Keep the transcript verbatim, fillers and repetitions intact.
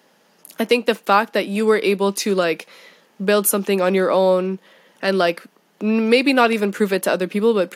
I think the fact that you were able to like build something on your own and like maybe not even prove it to other people, but